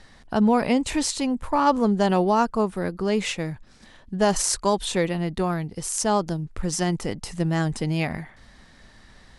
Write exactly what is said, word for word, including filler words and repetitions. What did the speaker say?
A more interesting problem than a walk over a glacier, thus sculptured and adorned, is seldom presented to the mountaineer.